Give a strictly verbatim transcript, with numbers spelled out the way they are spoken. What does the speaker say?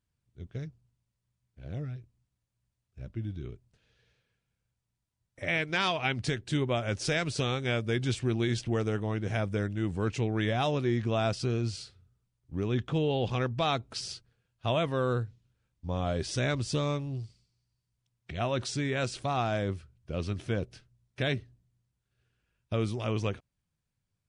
Okay? All right. Happy to do it. And now I'm ticked, too, about at Samsung. Uh, they just released where they're going to have their new virtual reality glasses. Really cool, one hundred bucks. However, my Samsung Galaxy S five doesn't fit. Okay? I was I was like,